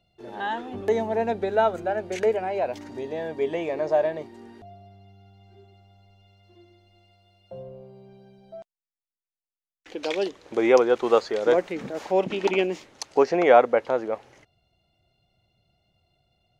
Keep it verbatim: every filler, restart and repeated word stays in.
ਐਵੇਂ ਉਮਰੇ ਨੇ ਵਿਹਲਾ ਬੰਦਾ ਨੇ ਵਿਹਲਾ ਹੀ ਰਹਿਣਾ ਯਾਰ। ਵਿਹਲੇ ਨੇ ਵਿਹਲਾ ਹੀ ਕਹਿਣਾ ਸਾਰਿਆਂ ਨੇ। ਕਿੱਦਾਂ ਭਾਜੀ? ਵਧੀਆ ਵਧੀਆ, ਤੂੰ ਦੱਸ ਯਾਰ। ਬਸ ਠੀਕ ਠਾਕ। ਹੋਰ ਕੀ ਕਰੀ ਜਾਂਦੇ? ਕੁਛ ਨਹੀਂ ਯਾਰ, ਬੈਠਾ ਸੀਗਾ।